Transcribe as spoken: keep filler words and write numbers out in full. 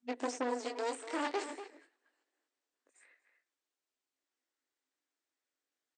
de pessoas de duas caras.